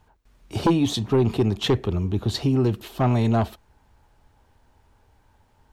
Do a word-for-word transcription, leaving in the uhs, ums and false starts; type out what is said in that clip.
He used to drink in the Chippenham because he lived, funnily enough,